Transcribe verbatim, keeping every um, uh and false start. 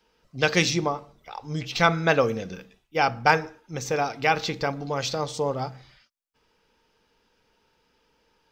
Nakajima ya, mükemmel oynadı. Ya ben mesela gerçekten bu maçtan sonra